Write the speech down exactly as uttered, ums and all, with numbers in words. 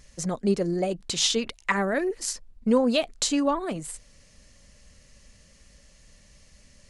does not need a leg to shoot arrows, nor yet two eyes.